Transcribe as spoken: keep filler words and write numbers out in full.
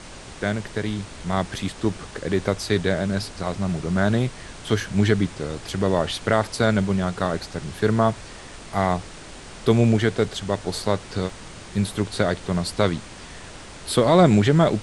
ten, který má přístup k editaci D N S záznamu domény, což může být třeba váš správce nebo nějaká externí firma, a tomu můžete třeba poslat instrukce, ať to nastaví. Co ale můžeme